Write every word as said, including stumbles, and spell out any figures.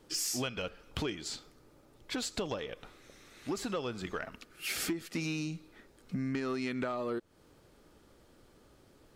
Linda, please, just delay it. Listen to Lindsey Graham. fifty million dollars.